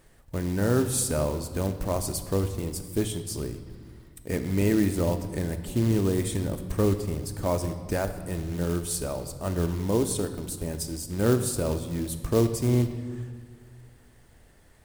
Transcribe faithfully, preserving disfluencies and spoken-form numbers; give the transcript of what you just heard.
When nerve cells don't process proteins efficiently, it may result in an accumulation of proteins, causing death in nerve cells. Under most circumstances, nerve cells use protein